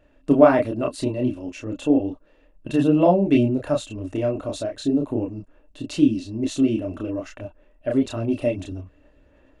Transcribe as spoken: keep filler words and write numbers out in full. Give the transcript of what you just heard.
The wag had not seen any vulture at all, but it had long been the custom of the young Cossacks in the cordon to tease and mislead Uncle Eroshka every time he came to them.